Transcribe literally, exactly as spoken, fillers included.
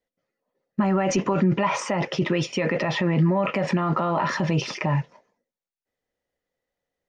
Mae wedi bod yn bleser cydweithio gyda rhywun mor gefnogol a chyfeillgar.